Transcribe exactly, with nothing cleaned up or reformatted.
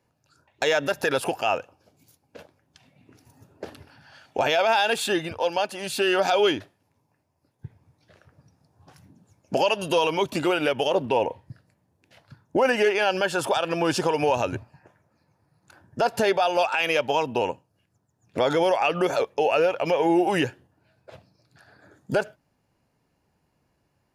ayaa darteed la isku qaaday waxyaabaha aan sheegin oo maanta ii sheegay waxa weey boqorada doolar moogtiin gabadha la boqorada doolar waligay inaan meesha isku aragno mooyay si kale ma hadlin dartay baa loo caynaya boqorada doolar waa gabar caldux oo adeer ama uu u yahay dad